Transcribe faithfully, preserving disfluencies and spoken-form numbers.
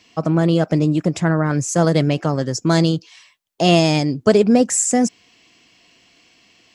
all the money up and then you can turn around and sell it and make all of this money. And, but it makes sense